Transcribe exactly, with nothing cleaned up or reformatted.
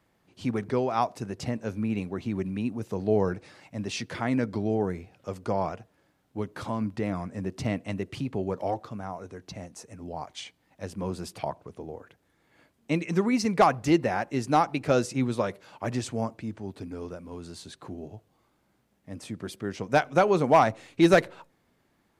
he would go out to the tent of meeting where he would meet with the Lord, and the Shekinah glory of God would come down in the tent, and the people would all come out of their tents and watch as Moses talked with the Lord. And the reason God did that is not because he was like, I just want people to know that Moses is cool and super spiritual. That, that wasn't why. He's like,